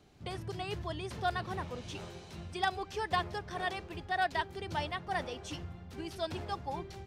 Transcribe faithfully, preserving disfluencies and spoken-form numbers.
Test को नहीं police तनाघना करुछि। जिला मुख्य डाक्तरखाना रे पीड़ितार डाक्तरी माइना करा जायछि। दुई संदिग्ध को